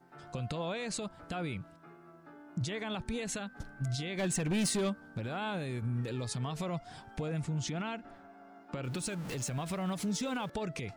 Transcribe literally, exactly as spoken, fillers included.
Con todo eso, está bien. Llegan las piezas, llega el servicio, ¿verdad? Los semáforos pueden funcionar, pero entonces el semáforo no funciona. ¿Por qué?